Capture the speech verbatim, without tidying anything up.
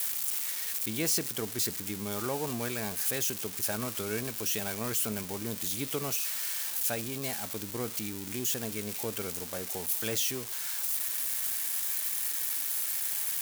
Πηγές της Επιτροπής Επιδημιολόγων μου έλεγαν χθες ότι το πιθανότερο είναι πως η αναγνώριση των εμβολίων της γείτονος θα γίνει από την πρώτη Ιουλίου σε ένα γενικότερο ευρωπαϊκό πλαίσιο.